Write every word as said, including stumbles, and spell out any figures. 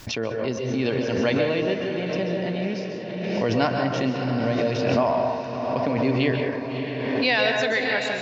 material is either isn't regulated for the intended end use, or is not mentioned in the regulation at all. What can we do here? Yeah, that's a great question.